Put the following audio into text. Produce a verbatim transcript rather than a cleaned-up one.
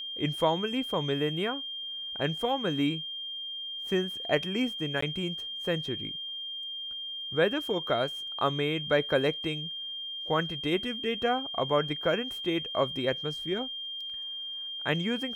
informally for millennia, and formally since at least the nineteenth century. Weather forecasts are made by collecting quantitative data about the current state of the atmosphere and using